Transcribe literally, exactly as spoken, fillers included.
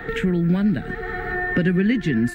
natural wonder, but a religion's